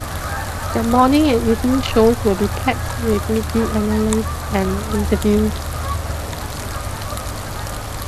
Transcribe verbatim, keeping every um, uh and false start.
The morning and evening shows will be packed with meaty analyses and interviews.